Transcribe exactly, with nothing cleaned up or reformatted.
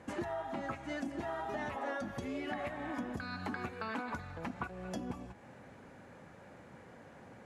Love is this love that I'm feeling.